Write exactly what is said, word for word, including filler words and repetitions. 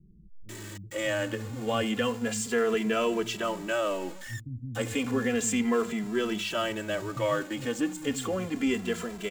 And while you don't necessarily know what you don't know, I think we're going to see Murphy really shine in that regard, because it's it's going to be a different game.